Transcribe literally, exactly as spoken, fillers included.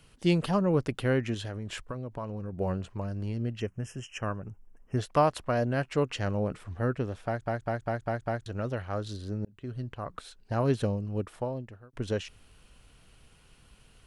The encounter with the carriages having sprung upon Winterbourne's mind the image of Missus Charman, his thoughts by a natural channel went from her to the fact back back back back back and other houses in the two Hintocks, now his own, would fall into her possession.